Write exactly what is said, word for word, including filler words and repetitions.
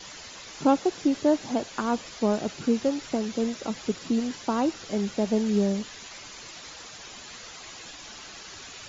Prosecutors had asked for a prison sentence of between five and seven years.